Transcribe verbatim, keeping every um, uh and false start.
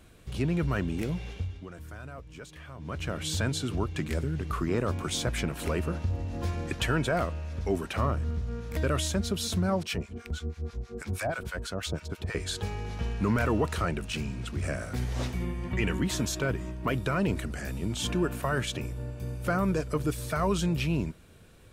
Beginning of my meal, when I found out just how much our senses work together to create our perception of flavor, it turns out, over time, that our sense of smell changes, and that affects our sense of taste, no matter what kind of genes we have. In a recent study, my dining companion, Stuart Firestein, found that of the thousand genes